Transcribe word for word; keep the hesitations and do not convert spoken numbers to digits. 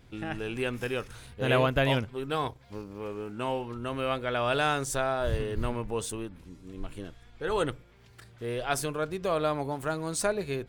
del día anterior. No eh, le aguanta ni uno. No, no, no me banca la balanza, eh, no me puedo subir, imagínate. Pero bueno, eh, hace un ratito hablábamos con Fran González, que